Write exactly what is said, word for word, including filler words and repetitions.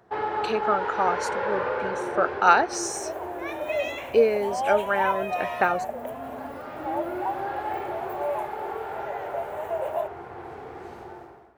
K-Con cost would be for us is around a thousand.